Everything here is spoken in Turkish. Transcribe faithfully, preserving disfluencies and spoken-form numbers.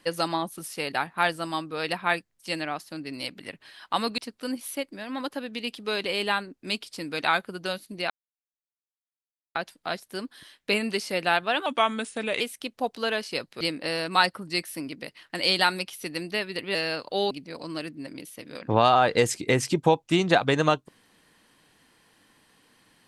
Ya zamansız şeyler. Her zaman böyle her jenerasyon dinleyebilir. Ama gün çıktığını hissetmiyorum ama tabii bir iki böyle eğlenmek için böyle arkada dönsün diye aç- açtığım benim de şeyler var ama Ama ben mesela eski poplara şey yapıyorum. Ee, Michael Jackson gibi. Hani eğlenmek istediğimde bir, bir- e, o gidiyor. Onları dinlemeyi seviyorum. vay, eski eski pop deyince benim